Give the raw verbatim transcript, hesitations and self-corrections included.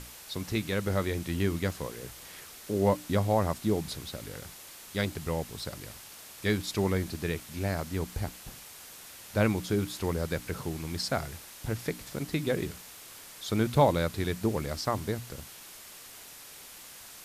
Som tiggare behöver jag inte ljuga för er. Och jag har haft jobb som säljare. Jag är inte bra på att sälja. Jag utstrålar ju inte direkt glädje och pepp. Däremot så utstrålar jag depression och misär. Perfekt för en tiggare ju. Så nu talar jag till ett dåliga samvete.